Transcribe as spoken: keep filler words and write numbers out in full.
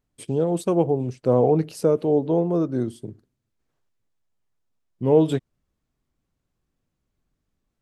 Ya o sabah olmuş, daha on iki saat oldu olmadı diyorsun. Ne olacak?